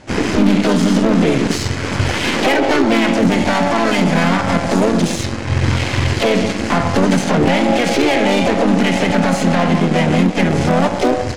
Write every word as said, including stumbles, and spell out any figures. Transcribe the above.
e de todos os governos. Quero também aproveitar para lembrar a todos, a todas também, que fui eleita como prefeita da cidade de Belém pelo voto